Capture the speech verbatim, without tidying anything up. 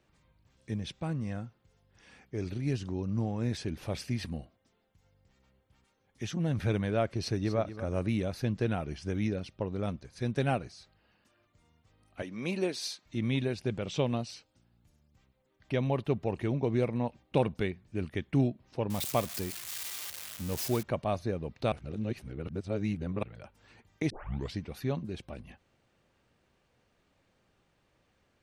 En España, el riesgo no es el fascismo. Es una enfermedad que se lleva, se lleva cada día centenares de vidas por delante. Centenares. Hay miles y miles de personas que han muerto porque un gobierno torpe del que tú formas parte no fue capaz de adoptar. Es la situación de España.